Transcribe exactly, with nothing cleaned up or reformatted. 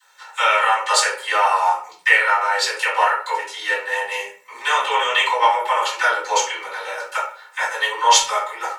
Rantaset ja Teräväiset ja Barkovit jne, niin ne on tuonut jo niin kovan panoksen tälle vuosikymmenelle, että, että niin nostaa kyllä